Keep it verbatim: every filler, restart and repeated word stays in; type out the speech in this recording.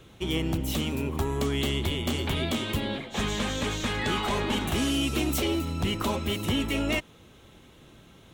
演唱会，你可比天顶星，你可比天顶的。